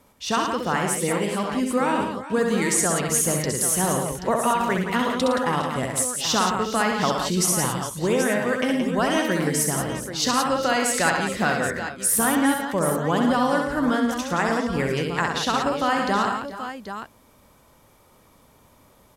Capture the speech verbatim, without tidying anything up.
Shopify is there to help you grow. Whether you're selling Scent itself or offering outdoor outfits, Shopify helps you sell. Wherever and whatever you're selling, Shopify's got you covered. Sign up for a one dollar per month trial period at Shopify dot com.